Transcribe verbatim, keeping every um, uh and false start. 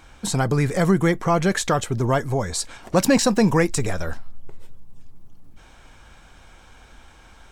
Listen, I believe every great project starts with the right voice. Let's make something great together.